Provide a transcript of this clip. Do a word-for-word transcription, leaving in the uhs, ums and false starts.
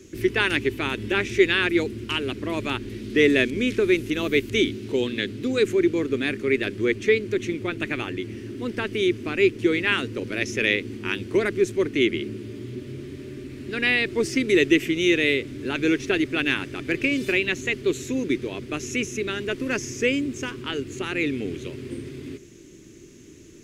Fitana che fa da scenario alla prova del Mito ventinove T con due fuoribordo Mercury da duecentocinquanta cavalli, montati parecchio in alto per essere ancora più sportivi. Non è possibile definire la velocità di planata perché entra in assetto subito a bassissima andatura senza alzare il muso.